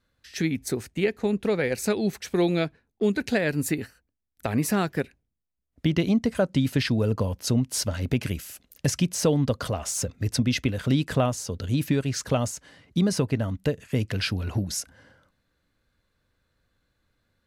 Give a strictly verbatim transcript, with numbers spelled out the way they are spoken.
Die Schweiz auf diese Kontroverse aufgesprungen und erklären sich. Dani Sager. Bei der integrativen Schule geht es um zwei Begriffe. Es gibt Sonderklassen, wie zum Beispiel eine Kleinklasse oder Einführungsklasse im sogenannten Regelschulhaus.